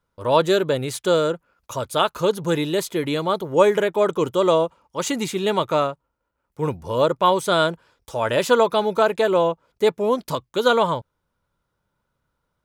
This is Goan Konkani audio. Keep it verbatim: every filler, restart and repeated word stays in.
रॉजर बॅनिस्टर खचाखच भरिल्ल्या स्टेडियमांत वर्ल्ड रॅकॉर्ड करतलो अशें दिशिल्लें म्हाका, पूण भर पावसान थोड्याशा लोकांमुखार केलो तें पळोवन थक्क जालों हांव.